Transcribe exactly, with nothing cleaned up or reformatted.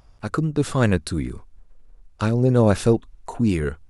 I couldn't define it to you. I only know I felt queer.